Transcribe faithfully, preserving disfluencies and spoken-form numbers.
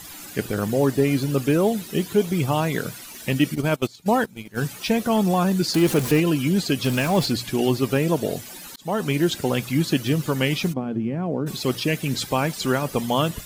If there are more days in the bill, it could be higher. And if you have a smart meter, check online to see if a daily usage analysis tool is available. Smart meters collect usage information by the hour, so checking spikes throughout the month